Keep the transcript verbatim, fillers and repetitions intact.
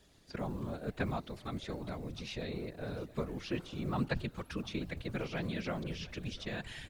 którą tematów nam się udało dzisiaj poruszyć i mam takie poczucie i takie wrażenie, że oni rzeczywiście